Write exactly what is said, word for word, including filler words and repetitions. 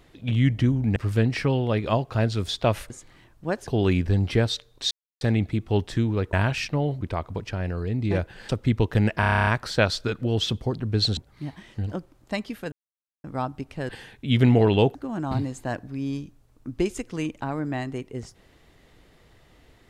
You do provincial, like all kinds of stuff. What's cooler than just sending people to like national? We talk about China or India, right. So people can access that will support their business. Yeah. You know? Oh, thank you for that, Rob, because even more local. What's going on is that we basically our mandate is